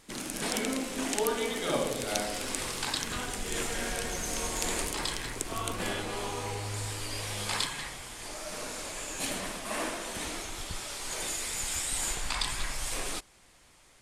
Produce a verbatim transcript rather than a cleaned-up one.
two forty to go, Zach.